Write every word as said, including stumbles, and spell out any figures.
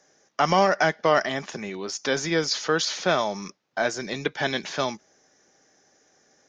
Amar Akbar Anthony was Dezia's first film as an independent film producer.